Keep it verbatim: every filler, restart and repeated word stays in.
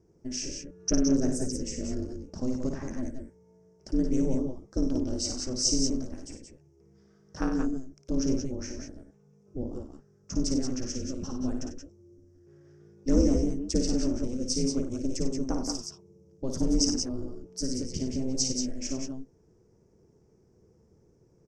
是专注在自己的学问，投一颗太爱人。他们比我更懂得享受心流的感觉。他们都是有故事的人，我充其量只是一个旁观者。留言就像是我的一个机会，一根救命稻草。我从没想过自己平平无奇的人生。